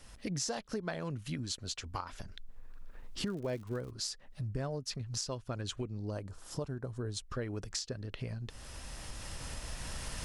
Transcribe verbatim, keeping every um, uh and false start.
Exactly my own views, Mister Boffin." Here Wag rose, and balancing himself on his wooden leg, fluttered over his prey with extended hand.